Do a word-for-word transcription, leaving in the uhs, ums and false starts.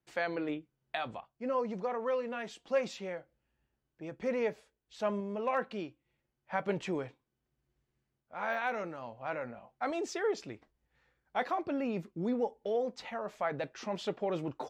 family ever. You know, you've got a really nice place here. Be a pity if some malarkey happened to it. I, I don't know. I don't know. I mean, seriously. I can't believe we were all terrified that Trump supporters would